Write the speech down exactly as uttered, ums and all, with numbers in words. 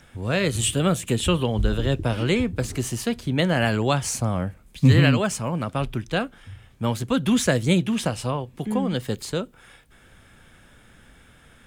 Oui, justement, c'est quelque chose dont on devrait parler parce que c'est ça qui mène à la loi cent un. Puis mm-hmm. la loi cent un, on en parle tout le temps, mais on ne sait pas d'où ça vient et d'où ça sort. Pourquoi mm. on a fait ça?